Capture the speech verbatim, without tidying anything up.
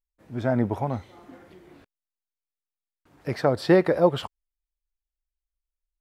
We zijn nu begonnen. Ik zou het zeker elke school